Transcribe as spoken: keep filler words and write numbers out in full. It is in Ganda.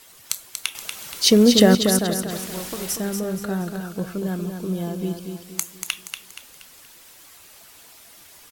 Kimu kya kusatu bw'okubisaamu nkaaga ofuna amakumi abiri.